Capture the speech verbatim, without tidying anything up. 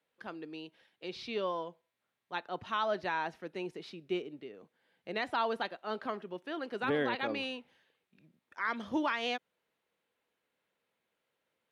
come to me and she'll like apologize for things that she didn't do. And that's always like an uncomfortable feeling because I was like, I mean, I'm who I am.